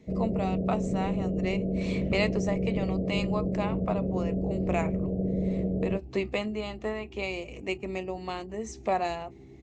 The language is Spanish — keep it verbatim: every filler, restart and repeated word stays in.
comprar el pasaje, Andrés. Mira, tú sabes que yo no tengo acá para poder comprarlo, pero estoy pendiente de que, de que me lo mandes para,